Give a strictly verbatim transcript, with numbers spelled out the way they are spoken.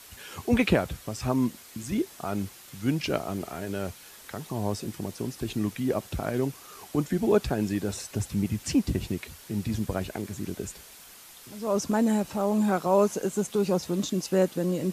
Umgekehrt, was haben Sie an Wünsche an eine Krankenhausinformationstechnologieabteilung und wie beurteilen Sie, dass, dass die Medizintechnik in diesem Bereich angesiedelt ist? Also aus meiner Erfahrung heraus ist es durchaus wünschenswert, wenn die